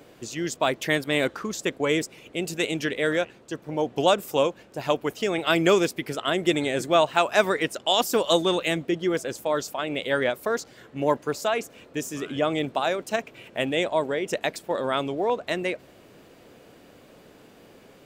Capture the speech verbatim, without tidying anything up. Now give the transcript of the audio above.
is used by transmitting acoustic waves into the injured area to promote blood flow to help with healing. I know this because I'm getting it as well. However, it's also a little ambiguous as far as finding the area at first. More precise, this is Youngin Biotech, and they are ready to export around the world, and they